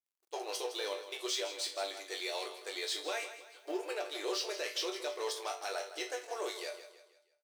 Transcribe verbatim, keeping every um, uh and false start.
Το γνωστό πλέον nicosiamunicipality τελεία org τελεία c y μπορούμε να πληρώσουμε τα εξώδικα πρόστιμα αλλά και τα τιμολόγια.